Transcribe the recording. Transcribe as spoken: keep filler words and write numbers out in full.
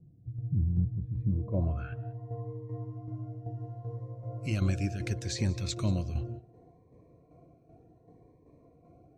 en una posición cómoda. Y a medida que te sientas cómodo,